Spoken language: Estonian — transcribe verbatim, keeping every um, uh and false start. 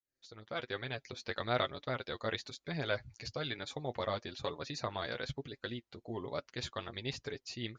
alustanud väärteomenetlust ega määranud väärteokaristust mehele, kes Tallinnas homoparaadil solvas Isamaa ja Res Publica Liitu kuuluvat keskkonnaministrit Siim